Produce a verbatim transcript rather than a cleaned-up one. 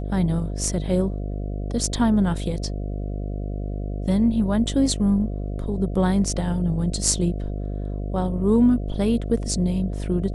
"I know," said Hale. "There's time enough yet." Then he went to his room, pulled the blinds down and went to sleep, while Rumour played with his name through the